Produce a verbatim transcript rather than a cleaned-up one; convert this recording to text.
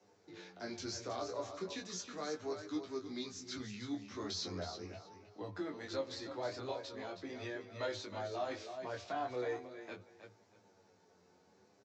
And to start off, could you describe what Goodwood means to you personally? Well, Goodwood means obviously quite a lot to me. I've been here most of my life. My family have